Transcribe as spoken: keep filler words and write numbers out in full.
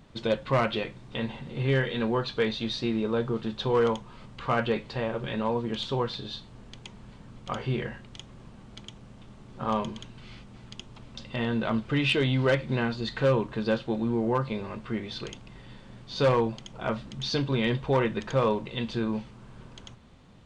that project. And here in the workspace you see the Allegro tutorial project tab, and all of your sources are here. Um, and I'm pretty sure you recognize this code because that's what we were working on previously. So I've simply imported the code into